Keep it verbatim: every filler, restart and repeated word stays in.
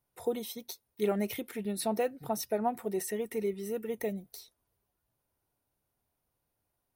Prolifique, il en écrit plus d'une centaine principalement pour des séries télévisées britanniques.